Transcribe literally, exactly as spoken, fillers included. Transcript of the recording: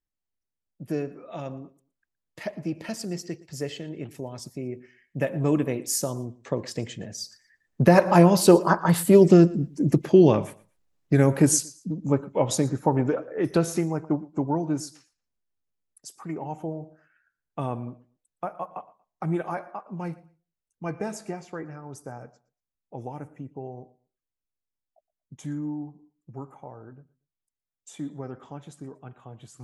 the um, pe the pessimistic position in philosophy that motivates some pro-extinctionists, that I also I, I feel the the pull of, you know, because like I was saying before, me, it does seem like the the world is is pretty awful. Um, I, I, I mean, I, I my my best guess right now is that a lot of people do work hard to, whether consciously or unconsciously,